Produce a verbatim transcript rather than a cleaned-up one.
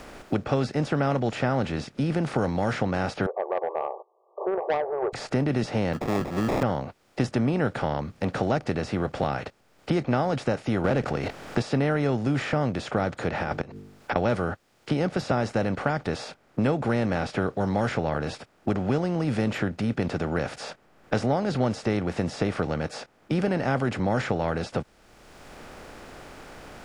would pose insurmountable challenges even for a martial master at level nine. Sun Huaihu extended his hand toward Liu Xiong, his demeanor calm and collected as he replied. He acknowledged that theoretically, the scenario Liu Xiong described could happen. However, he emphasized that in practice, no grandmaster or martial artist would willingly venture deep into the rifts. As long as one stayed within safer limits, even an average martial artist of